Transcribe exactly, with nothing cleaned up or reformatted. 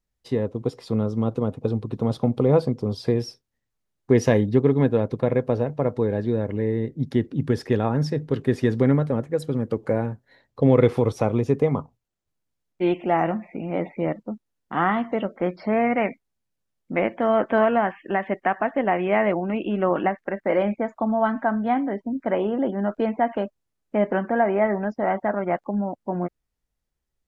Cierto, pues que son unas matemáticas un poquito más complejas, entonces, pues ahí yo creo que me va a tocar repasar para poder ayudarle y que, y pues que él avance, porque si es bueno en matemáticas, pues me toca como reforzarle ese tema. Sí, claro, sí, es cierto. Ay, pero qué chévere. Ve todo, todas las, las etapas de la vida de uno y, y lo, las preferencias, cómo van cambiando. Es increíble. Y uno piensa que, que de pronto la vida de uno se va a desarrollar como, como